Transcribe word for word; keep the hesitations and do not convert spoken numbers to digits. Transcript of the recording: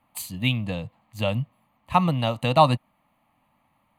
指令的人，他们呢得到的